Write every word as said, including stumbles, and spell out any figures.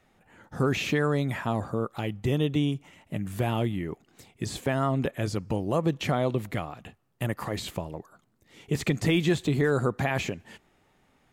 Her sharing how her identity and value is found as a beloved child of God and a Christ follower. It's contagious to hear her passion.